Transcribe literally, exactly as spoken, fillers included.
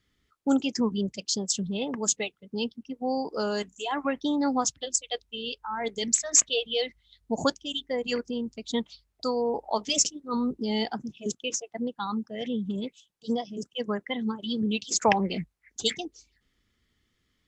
उनके थ्रू भी इन्फेक्शंस जो हैं वो स्प्रेड करते हैं, क्योंकि वो they are working in a hospital setup, they are themselves career, वो खुद कैरी कर रहे होते हैं इन्फेक्शन। तो ऑब्वियसली हम अगर हेल्थ केयर सेटअप में काम कर रहे हैं, being a health care worker हमारी इम्यूनिटी स्ट्रॉन्ग है, ठीक है।